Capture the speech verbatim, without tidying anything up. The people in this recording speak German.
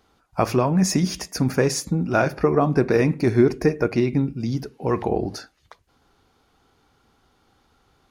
Auf lange Sicht zum festen Liveprogramm der Band gehörte dagegen "Lead or Gold".